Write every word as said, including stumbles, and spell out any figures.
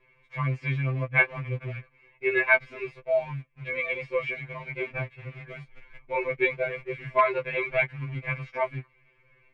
Strong decision on what that would look like in the absence of doing any socioeconomic impact, because one would think that if, if we find that the impact would be catastrophic,